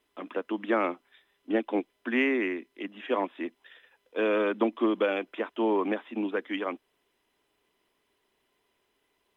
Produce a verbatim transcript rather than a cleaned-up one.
un plateau bien, bien complet et, et différencié. Euh, donc, euh, ben, Pierretot, merci de nous accueillir